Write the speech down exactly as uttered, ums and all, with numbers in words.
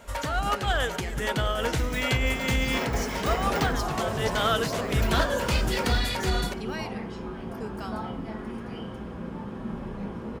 いわゆる空間